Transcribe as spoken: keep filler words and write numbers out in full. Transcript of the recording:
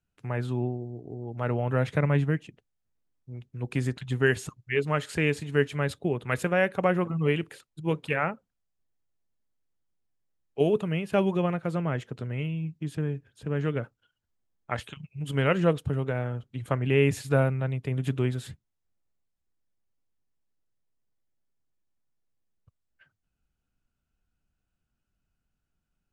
Mas o, o Mario Wonder eu acho que era mais divertido. No quesito diversão mesmo, acho que você ia se divertir mais com o outro. Mas você vai acabar jogando ele porque você vai desbloquear. Ou também você aluga lá na Casa Mágica também e você, você vai jogar. Acho que um dos melhores jogos pra jogar em família é esses da, na Nintendo de dois, assim.